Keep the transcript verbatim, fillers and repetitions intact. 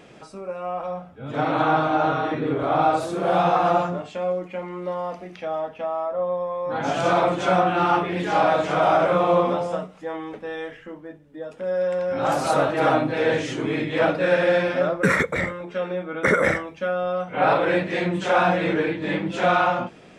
Sura Janadurasura Nashaucham napi chacharo Nashaucham napi chacharo Nasatyam teshu vidyate Nasatyam teshu vidyate Pravritim cha nivritim cha Pravritim cha nivritim cha